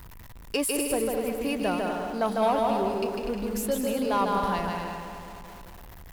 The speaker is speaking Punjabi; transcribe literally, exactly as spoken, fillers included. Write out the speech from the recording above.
ਇਸ ਪਰਿਸਥਿਤੀ ਦਾ ਲਾਹੌਰ ਦਿਓ ਇੱਕ ਪ੍ਰੋਡਿਊਸਰ ਨੇ ਲਾਭ ਉਠਾਇਆ।